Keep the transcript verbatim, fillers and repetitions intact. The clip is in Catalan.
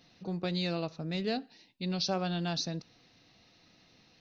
companyia de la femella i no saben anar sense